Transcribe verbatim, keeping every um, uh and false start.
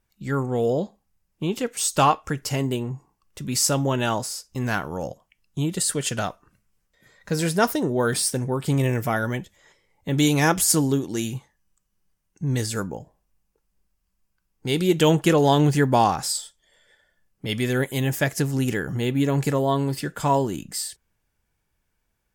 your role, you need to stop pretending to be someone else in that role. You need to switch it up. Because there's nothing worse than working in an environment and being absolutely miserable. Maybe you don't get along with your boss. Maybe they're an ineffective leader. Maybe you don't get along with your colleagues.